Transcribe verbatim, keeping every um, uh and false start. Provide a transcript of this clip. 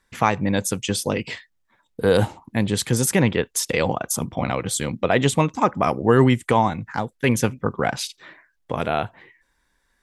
five minutes of just like, uh, and just because it's going to get stale at some point, I would assume. But I just want to talk about where we've gone, how things have progressed. But uh,